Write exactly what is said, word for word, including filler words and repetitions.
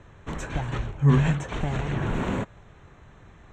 Red hair.